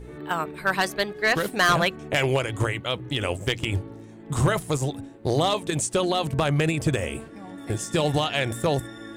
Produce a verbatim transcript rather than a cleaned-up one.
um, her husband, Griff, Griff Malik. Yeah. And what a great, uh, you know, Vicky. Griff was loved and still loved by many today. And still, lo- and still